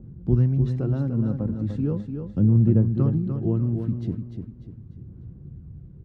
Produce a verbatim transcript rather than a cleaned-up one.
Podem instal·lar en una partició, en un directori o en un fitxer.